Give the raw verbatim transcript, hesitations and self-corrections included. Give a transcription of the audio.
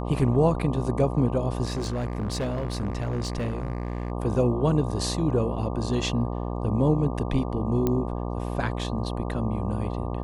He can walk into the government offices like themselves and tell his tale, for though one of the pseudo-opposition, the moment the people move, the factions become united.